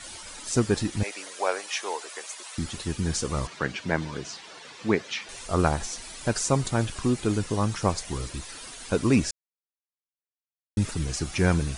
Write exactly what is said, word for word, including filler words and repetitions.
so that it may be well insured against the fugitiveness of our French memories, which, alas, have sometimes proved a little untrustworthy, at least infamous of Germany.